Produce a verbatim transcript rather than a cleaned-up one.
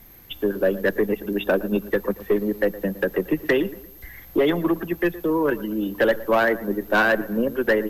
da independência dos Estados Unidos, que aconteceu em mil setecentos e setenta e seis, e aí um grupo de pessoas, de intelectuais, militares, membros da elite